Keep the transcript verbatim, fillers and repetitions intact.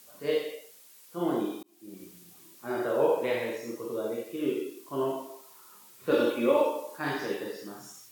で共にあなたを礼拝することができるこのひとときを感謝いたします。